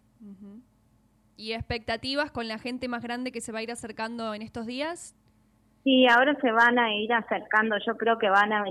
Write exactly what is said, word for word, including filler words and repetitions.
Uh-huh. ¿Y expectativas con la gente más grande que se va a ir acercando en estos días? Sí, ahora se van a ir acercando, yo creo que van a